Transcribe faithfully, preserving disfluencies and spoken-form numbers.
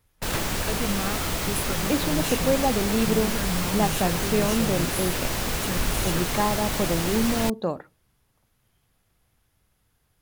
Es una secuela del libro "La canción del Éter", publicada por el mismo autor.